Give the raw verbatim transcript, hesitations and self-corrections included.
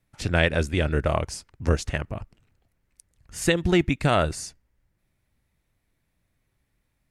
tonight as the underdogs versus Tampa. Simply because